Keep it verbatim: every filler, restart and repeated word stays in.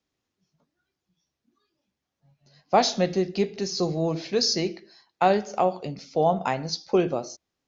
Waschmittel gibt es sowohl flüssig als auch in Form eines Pulvers.